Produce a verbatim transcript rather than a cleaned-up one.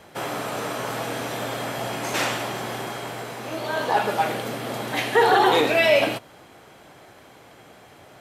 Oh, great.